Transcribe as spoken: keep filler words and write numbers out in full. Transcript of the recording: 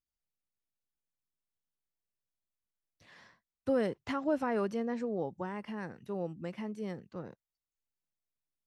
对，他会发邮件，但是我不爱看，就我没看见。对，